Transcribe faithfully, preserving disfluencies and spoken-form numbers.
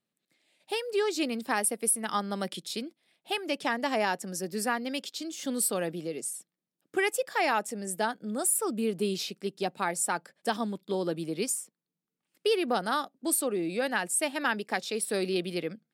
Hem Diyojen'in felsefesini anlamak için hem de kendi hayatımızı düzenlemek için şunu sorabiliriz. Pratik hayatımızda nasıl bir değişiklik yaparsak daha mutlu olabiliriz? Biri bana bu soruyu yöneltse hemen birkaç şey söyleyebilirim.